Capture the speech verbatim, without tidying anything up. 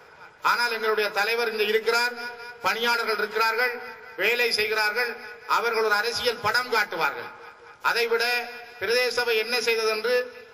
ஆனால் எங்களுடைய தலைவர் இங்கே இருக்கிறார், பணியாளர்கள் இருக்கிறார்கள், வேலை செய்கிறார்கள். அவர்கள் ஒரு அரசியல் படம் காட்டுவார்கள். அதைவிட பிரதேச சபை என்ன செய்தது என்று